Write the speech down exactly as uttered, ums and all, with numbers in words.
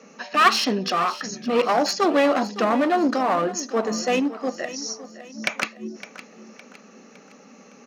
Fashion jocks may also wear abdominal guards for the same purpose.